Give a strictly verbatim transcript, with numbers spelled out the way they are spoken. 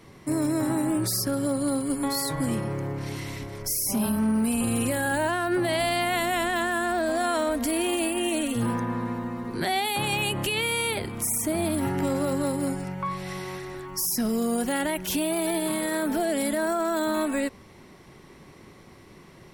So sweet, sing me a melody, make it simple so that I can put it on repeat.